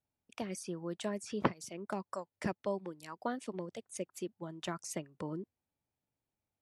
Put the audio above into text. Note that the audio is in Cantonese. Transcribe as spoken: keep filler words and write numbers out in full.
屆時會再次提醒各局及部門有關服務的直接運作成本